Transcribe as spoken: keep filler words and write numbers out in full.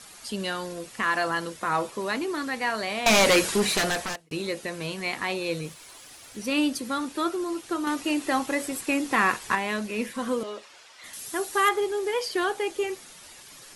tinha um cara lá no palco animando a galera e puxando a quadrilha também, né? Aí ele, gente, vamos todo mundo tomar um quentão pra se esquentar. Aí alguém falou, o padre não deixou ter quentão.